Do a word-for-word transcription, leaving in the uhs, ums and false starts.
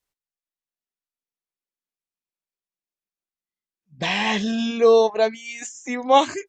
Bello, bravissimo.